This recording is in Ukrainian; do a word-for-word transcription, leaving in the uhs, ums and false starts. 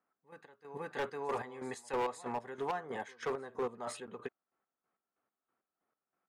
Витрати, витрати органів місцевого самоврядування, що виникли внаслідок